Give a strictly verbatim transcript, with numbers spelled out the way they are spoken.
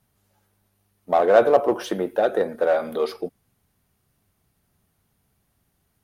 Malgrat la proximitat entre ambdós comtats,